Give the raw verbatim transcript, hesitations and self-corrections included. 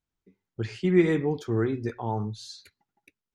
Would he be able to read the alms?